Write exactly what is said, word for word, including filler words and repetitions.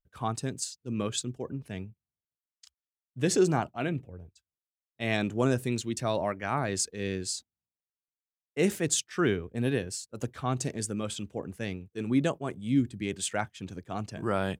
Content's the most important thing. This is not unimportant. And one of the things we tell our guys is, if it's true, and it is, that the content is the most important thing, then we don't want you to be a distraction to the content. Right.